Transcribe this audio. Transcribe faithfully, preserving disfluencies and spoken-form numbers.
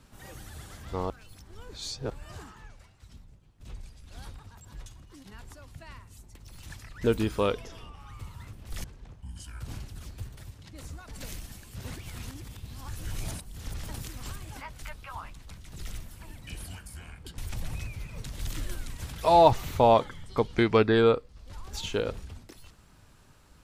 Nice. Yeah. No deflect. Oh fuck, got booed by Dela. Shit.